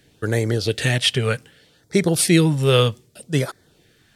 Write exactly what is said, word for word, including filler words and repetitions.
Your name is attached to it. People feel the the